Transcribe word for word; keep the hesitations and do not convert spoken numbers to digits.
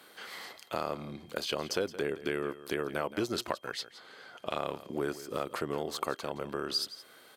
Um, as John said, they're they're they're now business partners uh, with uh, criminals, cartel members,